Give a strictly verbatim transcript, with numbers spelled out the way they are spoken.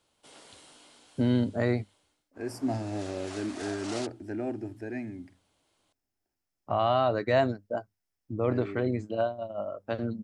امم ايه. اسمها ذا لورد اوف ذا رينج. اه ده جامد ده. لورد اوف رينجز ده فيلم